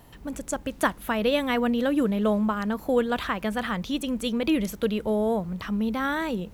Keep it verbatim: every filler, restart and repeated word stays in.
มันจะจะไปจัดไฟได้ยังไงวันนี้เราอยู่ในโรงพยาบาลนะคุณเราถ่ายกันสถานที่จริงๆไม่ได้อยู่ในสตูดิโอมันทำไม่ได้